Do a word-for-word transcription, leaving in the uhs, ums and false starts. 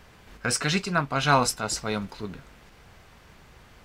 Расскажите нам, пожалуйста, о своем клубе.